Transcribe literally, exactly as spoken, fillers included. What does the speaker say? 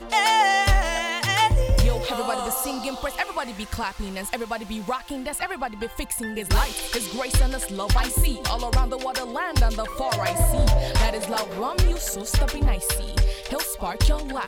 Everybody be singing praise, everybody be clapping dance, everybody be rocking dance, everybody be fixing His light, His grace and His love I see all around the waterland and the far I see that His love from you, so stubborn I see. He'll spark your life.